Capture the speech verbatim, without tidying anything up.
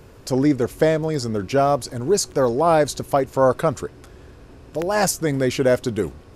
to leave their families and their jobs and risk their lives to fight for our country. The last thing they should have to do